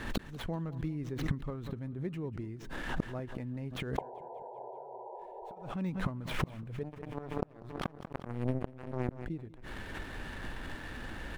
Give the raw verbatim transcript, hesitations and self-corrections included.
The swarm of bees is composed of individual bees, like in nature. So the honeycomb is formed of individual cells repeated.